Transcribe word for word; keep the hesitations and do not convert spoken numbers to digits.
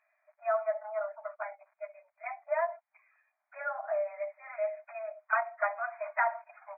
ya hubiera tenido nosotros cuarenta y siete licencias, pero eh, decirles que hay catorce taxis